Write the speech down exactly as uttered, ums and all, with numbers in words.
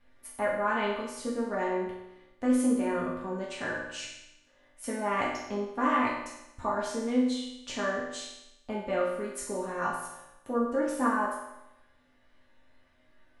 at right angles to the road, facing down upon the church, so that, in fact, parsonage, church, and Belfried Schoolhouse form three sides